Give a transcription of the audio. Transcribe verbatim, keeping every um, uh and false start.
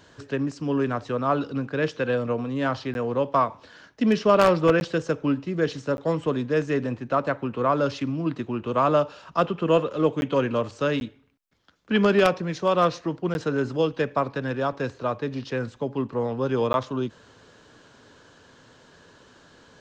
extremismului național în creștere în România și în Europa, Timișoara își dorește să cultive și să consolideze identitatea culturală și multiculturală a tuturor locuitorilor săi. Primăria Timișoara își propune să dezvolte parteneriate strategice în scopul promovării orașului